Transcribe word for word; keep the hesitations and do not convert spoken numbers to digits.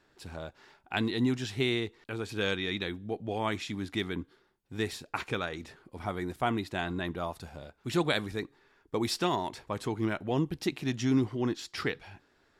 to her. And and you'll just hear, as I said earlier, you know, what, why she was given this accolade of having the family stand named after her. We talk about everything, but we start by talking about one particular June Hornets trip.